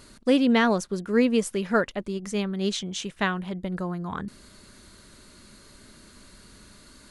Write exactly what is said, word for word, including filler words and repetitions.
Lady Malice was grievously hurt at the examination she found had been going on.